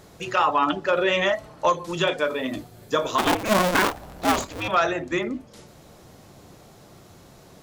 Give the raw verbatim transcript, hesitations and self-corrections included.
का आवाहन कर रहे हैं और पूजा कर रहे हैं। जब हम अष्टमी वाले दिन